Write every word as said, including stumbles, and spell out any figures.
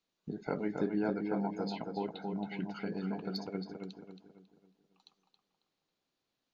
Il fabrique des bières de fermentation haute, non filtrées et non pasteurisées.